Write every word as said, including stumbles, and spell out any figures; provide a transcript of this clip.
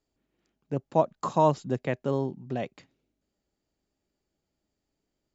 the pot calls the kettle black